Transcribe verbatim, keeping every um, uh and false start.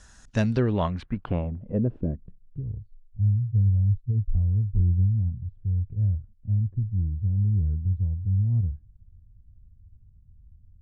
Then their lungs became, in effect, gills, and they lost their power of breathing atmospheric air, and could use only air dissolved in water.